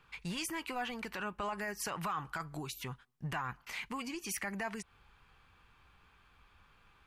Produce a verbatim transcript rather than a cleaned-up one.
Есть знаки уважения, которые полагаются вам, как гостю? Да. Вы удивитесь, когда вы...